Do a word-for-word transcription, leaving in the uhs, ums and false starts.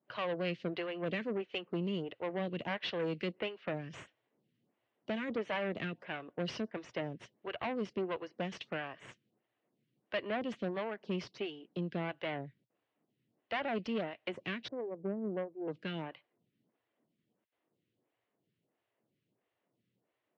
call away from doing whatever we think we need or what would actually be a good thing for us. Then our desired outcome or circumstance would always be what was best for us. But notice the lowercase g in God there. That idea is actually a very low view of God.